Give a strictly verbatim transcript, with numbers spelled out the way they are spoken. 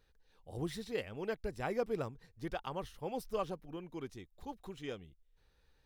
অবশেষে এমন একটা জায়গা পেলাম যেটা আমার সমস্ত আশা পূরণ করেছে। খুব খুশি আমি।